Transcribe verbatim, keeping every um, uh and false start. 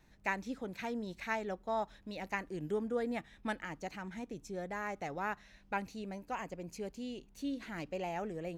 การที่คนไข้มีไข้แล้วก็มีอาการอื่นร่วมด้วยเนี่ยมันอาจจะทำให้ติดเชื้อได้แต่ว่าบางทีมันก็อาจจะเป็นเชื้อที่ที่หายไปแล้วหรืออะไร